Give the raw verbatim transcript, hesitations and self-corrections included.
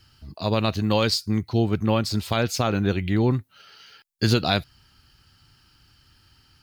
Aber nach den neuesten Covid neunzehn Fallzahlen in der Region ist es einfach